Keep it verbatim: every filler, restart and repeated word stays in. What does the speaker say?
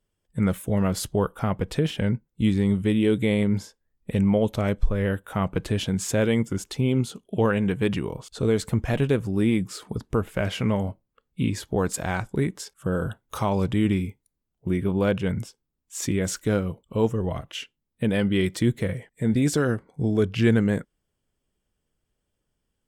in the form of sport competition using video games in multiplayer competition settings as teams or individuals. So there's competitive leagues with professional esports athletes for Call of Duty, League of Legends, C S G O, Overwatch, and N B A two K. And these are legitimate